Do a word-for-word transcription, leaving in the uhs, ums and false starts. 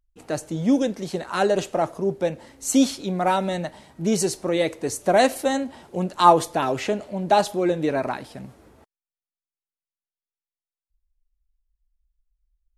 dass die Jugendlichen aller Sprachgruppen sich im Rahmen dieses Projektes treffen und austauschen, und das wollen wir erreichen.